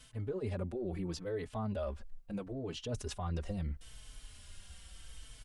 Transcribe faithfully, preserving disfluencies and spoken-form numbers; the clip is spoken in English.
and Billy had a bull he was very fond of, and the bull was just as fond of him.